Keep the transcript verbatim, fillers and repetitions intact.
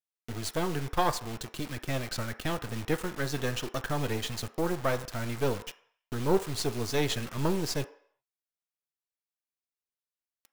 It was found impossible to keep mechanics on account of indifferent residential accommodations afforded by the tiny village. Remote from civilization, among the